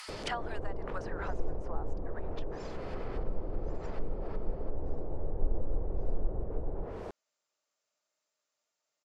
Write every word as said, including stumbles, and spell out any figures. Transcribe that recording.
Tell her that it was her husband's last arrangement.